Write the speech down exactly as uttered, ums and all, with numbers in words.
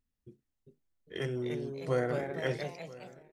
El El poder, poder, el, el,